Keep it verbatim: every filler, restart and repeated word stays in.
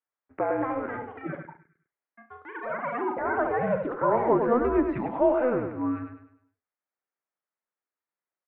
我好像那个九号还有。